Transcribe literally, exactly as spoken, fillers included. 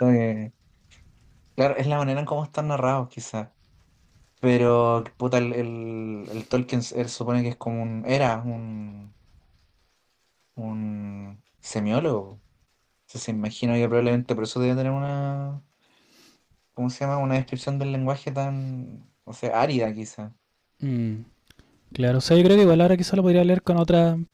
Como que, claro, es la manera en cómo están narrados, quizás. Pero, puta, el, el, el Tolkien él supone que es como un, era un, un semiólogo. Entonces, se imagino que probablemente por eso debe tener una, ¿cómo se llama? Una descripción del lenguaje tan, o sea, árida, quizás. Mm, claro, o sea, yo creo que igual ahora quizá lo podría leer con otra